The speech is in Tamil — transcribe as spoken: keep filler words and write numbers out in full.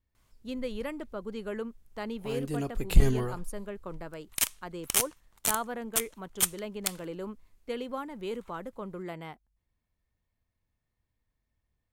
இந்த இரண்டு பகுதிகளும் தனி வேறுபட்ட புவியியல் அம்சங்கள் கொண்டவை, அதேபோல் தாவரங்கள் மற்றும் விலங்கினங்களிலும் தெளிவான வேறுபாடு கொண்டுள்ளன.